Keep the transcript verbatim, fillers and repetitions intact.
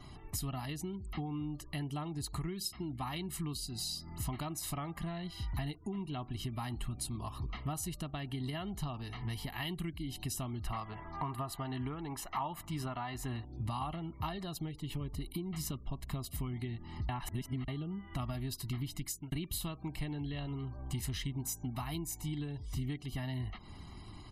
zu reisen und entlang des größten Weinflusses von ganz Frankreich eine unglaubliche Weintour zu machen. Was ich dabei gelernt habe, welche Eindrücke ich gesammelt habe und was meine Learnings auf dieser Reise waren, all das möchte ich heute in dieser Podcast-Folge teilen. Dabei wirst du die wichtigsten Rebsorten kennenlernen, die verschiedensten Weinstile, die wirklich eine